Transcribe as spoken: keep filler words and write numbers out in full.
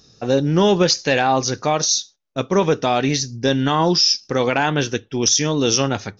no abastarà els acords aprovatoris de nous programes d'actuació en la zona afectada.